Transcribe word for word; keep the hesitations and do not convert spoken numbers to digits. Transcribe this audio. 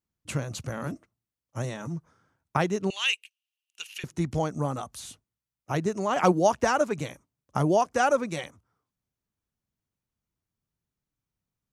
transparent. I am. I didn't like the fifty-point run-ups. I didn't like. I walked out of a game. I walked out of a game.